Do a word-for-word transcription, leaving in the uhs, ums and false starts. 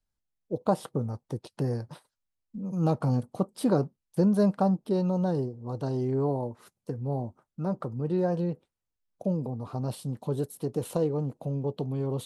おかしくなってきて、なんかね、こっちが全然関係のない話題を振っても、なんか無理やり今後の話にこじつけて最後に今後ともよろし